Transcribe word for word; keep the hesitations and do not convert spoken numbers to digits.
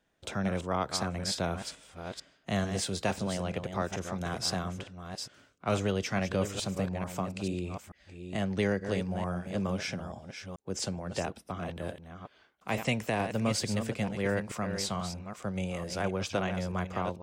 alternative rock sounding stuff, and this was definitely like a departure from that sound. I was really trying to go for something more funky and lyrically more emotional with some more depth behind it. I think that the most significant lyric from the song for me is, "I wish that I knew my problem